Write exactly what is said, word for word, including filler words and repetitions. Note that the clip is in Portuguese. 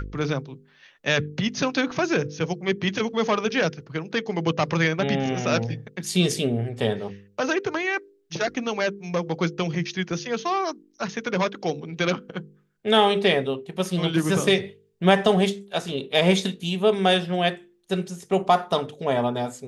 Por exemplo, é, pizza eu não tenho o que fazer. Se eu vou comer pizza, eu vou comer fora da dieta. Porque não tem como eu botar proteína na pizza, hum, sabe? Sim, sim, entendo. Mas aí também é, já que não é uma, uma coisa tão restrita assim, eu só aceito a derrota e como, entendeu? Não, entendo. Tipo assim, não, não precisa ser. Não é tão. Rest... Assim, é restritiva, mas não é. Você não precisa se preocupar tanto com ela, né? Assim.